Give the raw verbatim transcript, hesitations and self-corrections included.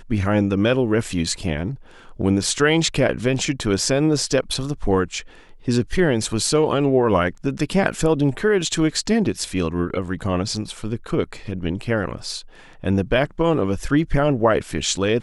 behind the metal refuse can. When the strange cat ventured to ascend the steps of the porch, his appearance was so unwarlike that the cat felt encouraged to extend its field of reconnaissance, for the cook had been careless, and the backbone of a three-pound whitefish lay at